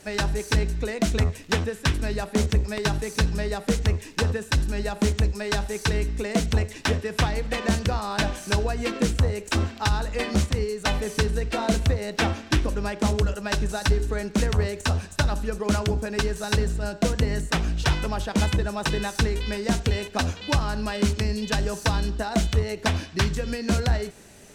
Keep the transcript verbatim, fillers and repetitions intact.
Me have to click, click, click. You the six, me have to click, me have to click, me have to click. You the six, me have to click, me have to click, click, click. You the five dead and gone. Now I hit the six. All M Cs of the physical fit. Pick up the mic and hold up the mic is a different lyrics. Stand up your ground and open the ears and listen to this. Shock them a shock, I see them a sin a click, me a click. Go on, Mike Ninja, you're fantastic. D J me no like.